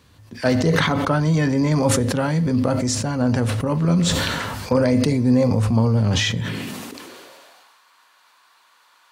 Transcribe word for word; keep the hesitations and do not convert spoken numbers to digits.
I take Haqqani as the name of a tribe in Pakistan and have problems, or I take the name of Maulana Sheikh.